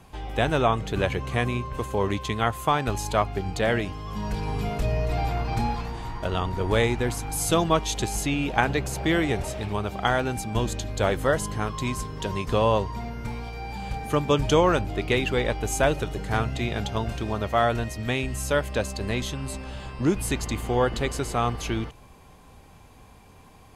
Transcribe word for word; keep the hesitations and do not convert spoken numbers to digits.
then along to Letterkenny before reaching our final stop in Derry. Along the way there's so much to see and experience in one of Ireland's most diverse counties, Donegal. From Bundoran, the gateway at the south of the county and home to one of Ireland's main surf destinations, Route sixty-four takes us on through